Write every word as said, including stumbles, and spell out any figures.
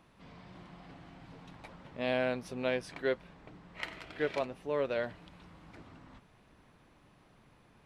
and some nice grip grip on the floor there.